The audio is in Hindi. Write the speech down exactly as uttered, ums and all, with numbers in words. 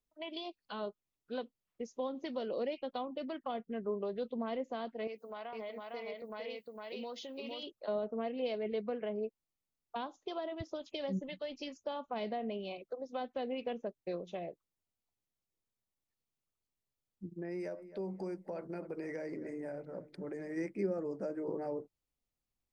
अपने लिए एक, अ, मतलब रिस्पॉन्सिबल और एक अकाउंटेबल पार्टनर ढूंढो जो तुम्हारे साथ रहे, तुम्हारा ये हेल्प तुम्हारा करे, हेल्प तुम्हारी करे, तुम्हारी इमोशनली इमोशन। तुम्हारे लिए अवेलेबल रहे। पास्ट के बारे में सोच के वैसे भी कोई चीज का फायदा नहीं है, तुम इस बात पे अग्री कर सकते हो शायद। नहीं, अब तो कोई पार्टनर बनेगा ही नहीं यार, अब थोड़े एक ही बार होता जो होना हो।